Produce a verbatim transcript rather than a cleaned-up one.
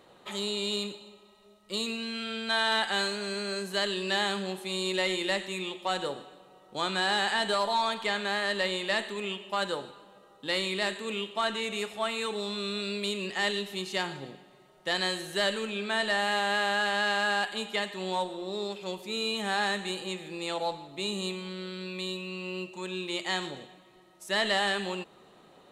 إنا أنزلناه في ليلة القدر وما أدراك ما ليلة القدر ليلة القدر خير من ألف شهر تنزل الملائكة والروح فيها بإذن ربهم من كل أمر سلام